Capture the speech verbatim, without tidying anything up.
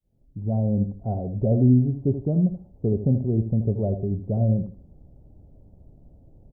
giant uh, deluge system. So essentially think of like a giant